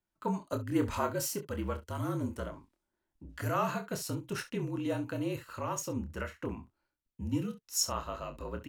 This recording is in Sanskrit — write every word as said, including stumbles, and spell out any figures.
ग्राहकम् अग्र्यभागस्य परिवर्तनानन्तरं ग्राहकसन्तुष्टिमूल्याङ्कने ह्रासं द्रष्टुं निरुत्साहः भवति।